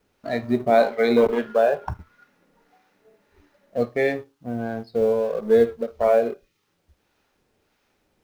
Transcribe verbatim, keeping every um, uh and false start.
like the file reloaded by. Okay, uh, so wait the file